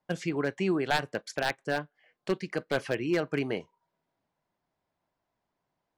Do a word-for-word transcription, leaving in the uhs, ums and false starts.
L'art figuratiu i l'art abstracte, tot i que preferia el primer.